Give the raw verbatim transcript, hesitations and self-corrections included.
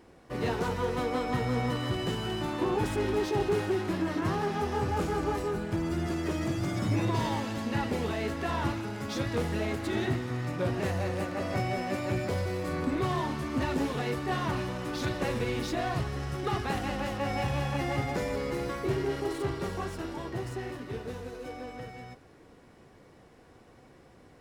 Mon amour est tard, je te plais, tu me plais. Mon amour est tard, je t'aime et je m'en vais. Il ne faut surtout pas se prendre au sérieux.